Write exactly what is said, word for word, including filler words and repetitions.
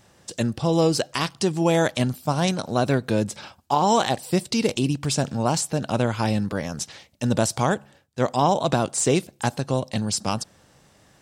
and polos, activewear, and fine leather goods, all at fifty to eighty percent less than other high-end brands. And the best part? They're all about safe, ethical, and responsible.